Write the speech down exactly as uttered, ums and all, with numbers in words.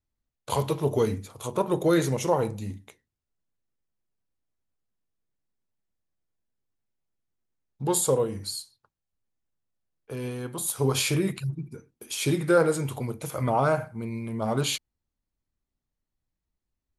تخطط له كويس، هتخطط له كويس المشروع هيديك. بص يا ريس، إيه، بص هو الشريك، الشريك ده لازم تكون متفق معاه من معلش.